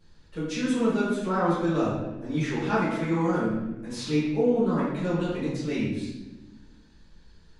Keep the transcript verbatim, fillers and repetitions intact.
So choose one of those flowers below, and you shall have it for your own, and sleep all night curled up in its leaves.